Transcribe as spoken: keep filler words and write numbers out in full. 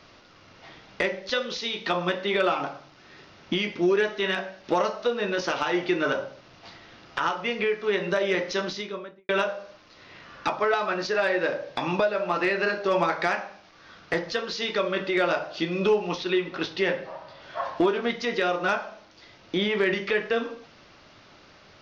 H M C കമ്മിറ്റികളാണ് ഈ പൂരത്തിന് പുറത്തു നിന്ന് സഹായിക്കുന്നത്. ആദ്യം കേട്ടു എന്താ ഈ എച്ച് എം സി കമ്മിറ്റികൾ. അപ്പോഴാണ് മനസ്സിലായത് അമ്പലം മതേതരത്വമാക്കാൻ എച്ച് എം സി കമ്മിറ്റികൾ ഹിന്ദു മുസ്ലിം ക്രിസ്ത്യൻ ഒരുമിച്ച് ചേർന്ന് ഈ വെടിക്കെട്ടും